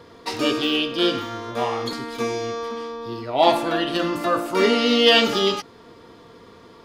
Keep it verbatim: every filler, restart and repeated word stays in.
that he didn't want to keep. He offered him for free, and he